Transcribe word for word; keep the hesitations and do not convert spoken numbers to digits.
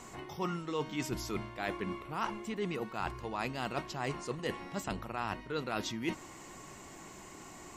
คนโลกีสุดๆกลายเป็นพระที่ได้มีโอกาสถวายงานรับใช้สมเด็จพระสังฆราชเรื่องราวชีวิต